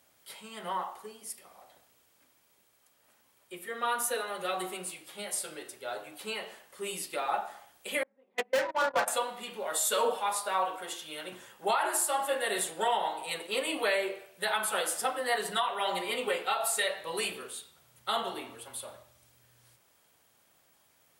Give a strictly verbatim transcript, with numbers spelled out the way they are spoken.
cannot please God. If your mind's set on ungodly things, you can't submit to God. You can't please God. Here, have you ever wondered why some people are so hostile to Christianity? Why does something that is wrong in any way, that, I'm sorry, something that is not wrong in any way upset believers? Unbelievers, I'm sorry.